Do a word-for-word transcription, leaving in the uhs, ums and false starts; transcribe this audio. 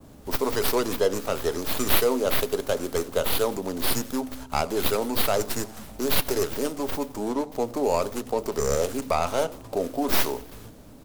Os professores devem fazer a inscrição e a Secretaria da Educação do município a adesão no site escrevendofuturo ponto org ponto br barra concurso.